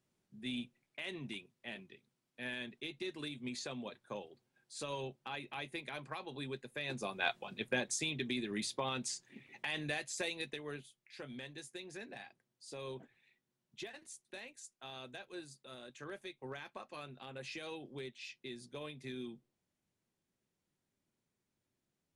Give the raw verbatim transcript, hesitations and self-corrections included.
the ending ending, and it did leave me somewhat cold. So I, I think I'm probably with the fans on that one, if that seemed to be the response. And that's saying that there was tremendous things in that. So, gents, thanks. Uh, that was a terrific wrap-up on, on a show which is going to